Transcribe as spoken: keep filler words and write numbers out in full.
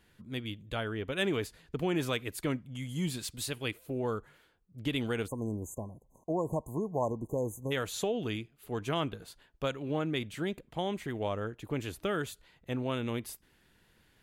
maybe diarrhea. But anyways, the point is like it's going. You use it specifically for getting rid of something in your stomach. Or a cup of root water because they are solely for jaundice. But one may drink palm tree water to quench his thirst, and one anoints